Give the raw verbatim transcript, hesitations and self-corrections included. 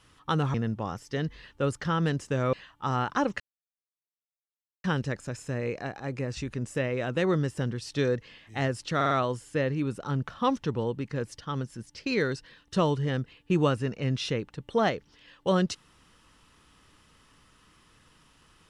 on the in Boston. Those comments, though, uh, out of context, I say, I, I guess you can say, uh, they were misunderstood, yeah. as Charles said he was uncomfortable because Thomas's tears told him he wasn't in shape to play. Well, in